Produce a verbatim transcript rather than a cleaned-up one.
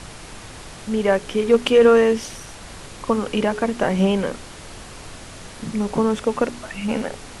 Mira que yo quiero es cono- ir a Cartagena. No conozco Cartagena.